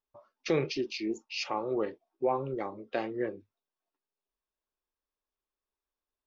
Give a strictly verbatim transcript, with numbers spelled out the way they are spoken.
政治局常委汪洋担任。